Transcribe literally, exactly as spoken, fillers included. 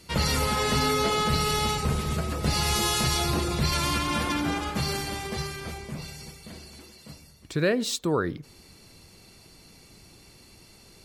Today's story.